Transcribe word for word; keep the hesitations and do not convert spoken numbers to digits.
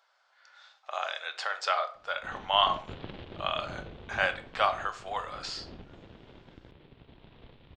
Uh, and it turns out that her mom uh, had got her for us.